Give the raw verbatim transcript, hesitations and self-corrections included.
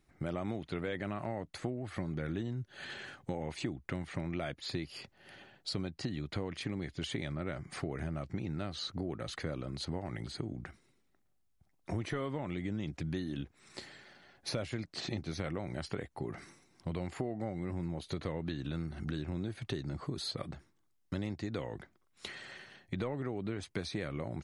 Mellan motorvägarna A två från Berlin och A fjorton från Leipzig, som ett tiotal kilometer senare får henne att minnas gårdagskvällens varningsord. Hon kör vanligen inte bil, särskilt inte så här långa sträckor. Och de få gånger hon måste ta bilen blir hon nu för tiden skjutsad. Men inte idag. Idag råder speciella omständigheter.